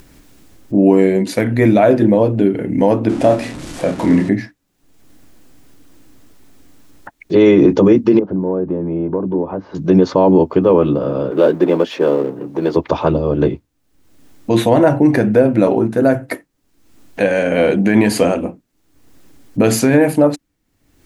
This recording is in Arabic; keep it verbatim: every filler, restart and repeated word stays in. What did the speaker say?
ومسجل عادي المواد المواد بتاعتي بتاع الكوميونيكيشن. ايه طب ايه الدنيا في المواد يعني برضو حاسس الدنيا صعبة وكده ولا لا الدنيا ماشية الدنيا ظابطة حالها ولا ايه؟ بص، هو انا هكون كداب لو قلت لك آه، الدنيا سهله، بس هي في نفس